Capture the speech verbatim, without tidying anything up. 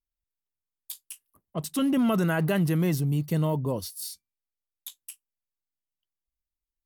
Ọtụtụ ndị mmadụ na-aga njem ezumike n'Ọgọst.